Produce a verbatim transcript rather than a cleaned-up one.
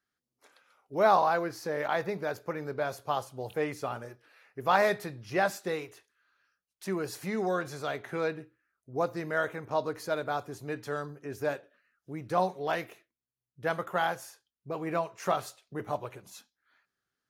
Well, I would say I think that's putting the best possible face on it. If I had to gestate to as few words as I could what the American public said about this midterm is that we don't like Democrats, but we don't trust Republicans.